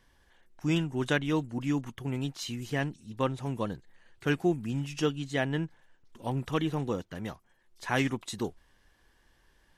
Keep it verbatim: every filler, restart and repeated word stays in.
부인 로자리오 무리오 부통령이 지휘한 이번 선거는 결코 민주적이지 않는 엉터리 선거였다며 자유롭지도